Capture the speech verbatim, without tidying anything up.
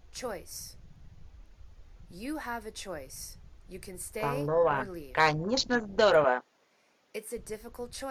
Choice. You have a choice. You can stay or leave. Конечно, здорово. It's a difficult choice.